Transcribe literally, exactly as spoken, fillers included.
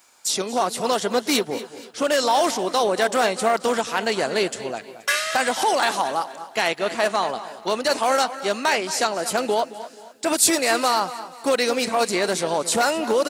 情况穷到什么地步？说那老鼠到我家转一圈都是含着眼泪出来。但是后来好了，改革开放了，我们家桃呢也迈向了全国。这不去年嘛，过这个蜜桃节的时候，全国的